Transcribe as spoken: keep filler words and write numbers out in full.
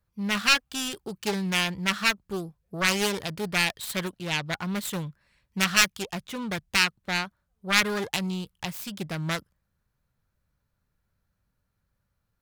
ꯅꯍꯥꯛꯀꯤ ꯎꯀꯤꯜꯅ ꯅꯍꯥꯛꯄꯨ ꯋꯥꯌꯦꯜ ꯑꯗꯨꯗ ꯁꯔꯨꯛ ꯌꯥꯕ ꯑꯃꯁꯨꯡ ꯅꯍꯥꯛꯀꯤ ꯑꯆꯨꯝꯕ ꯇꯥꯛꯄ ꯋꯥꯔꯣꯜ ꯑꯅꯤ ꯑꯁꯤꯒꯤꯗꯃꯛ